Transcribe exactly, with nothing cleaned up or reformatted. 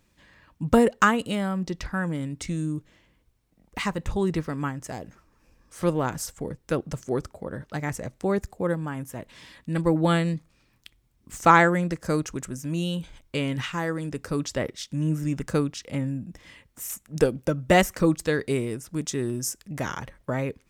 But I am determined to have a totally different mindset for the last fourth, the, the fourth quarter. Like I said, fourth quarter mindset. Number one, firing the coach, which was me, and hiring the coach that needs to be the coach and the, the best coach there is, which is God, right?